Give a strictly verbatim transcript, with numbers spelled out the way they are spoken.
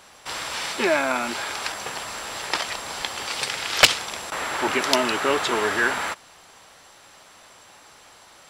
And we'll get one of the goats over here.